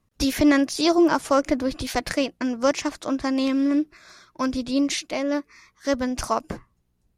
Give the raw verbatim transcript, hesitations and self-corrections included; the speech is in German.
Die Finanzierung erfolgte durch die vertretenen Wirtschaftsunternehmen und die Dienststelle Ribbentrop.